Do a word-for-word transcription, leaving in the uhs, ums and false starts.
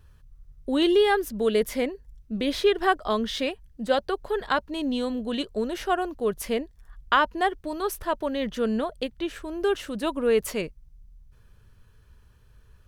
Williams বলেছেন, বেশিরভাগ অংশে, যতক্ষণ আপনি নিয়মগুলি অনুসরণ করছেন, আপনার পুনঃস্থাপনের জন্য একটি সুন্দর সুযোগ রয়েছে।